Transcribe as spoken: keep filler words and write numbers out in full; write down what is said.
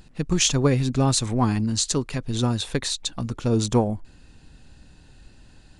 He pushed away his glass of wine and still kept his eyes fixed on the closed door.